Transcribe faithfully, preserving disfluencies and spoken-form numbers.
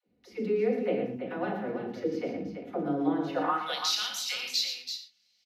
to do your thing, however you want to sing, from the Launch Your Online Shop stage.